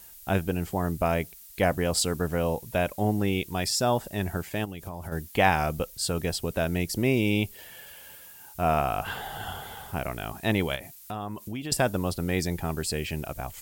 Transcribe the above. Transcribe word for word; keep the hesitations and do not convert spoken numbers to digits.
I've been informed by Gabrielle Soberville that only myself and her family call her Gab. So guess what that makes me? Uh, I don't know. Anyway, um, we just had the most amazing conversation about